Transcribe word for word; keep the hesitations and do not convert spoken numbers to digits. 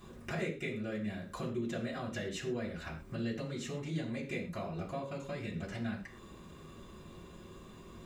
พระเอกเก่งเลยเนี่ยคนดูจะไม่เอาใจช่วยครับมันเลยต้องมีช่วงที่ยังไม่เก่งก่อนแล้วก็ค่อยๆเห็นพัฒนา